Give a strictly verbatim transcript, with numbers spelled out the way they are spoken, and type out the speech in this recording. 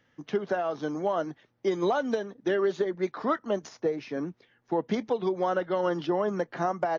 in two thousand one. In London, there is a recruitment station for people who want to go and join the combat